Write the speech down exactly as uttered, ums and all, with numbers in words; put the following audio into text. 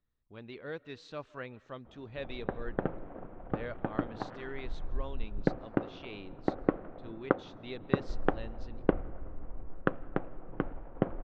When the earth is suffering from too heavy a burden, there are mysterious groanings of the shades, to which the abyss lends an